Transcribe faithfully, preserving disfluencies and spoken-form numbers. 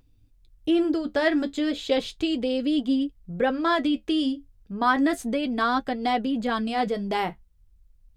हिंदू धर्म च षठी देवी गी ब्रह्मा दी धीऽ, मानस दे नांऽ कन्नै बी जानेआ जंदा ऐ।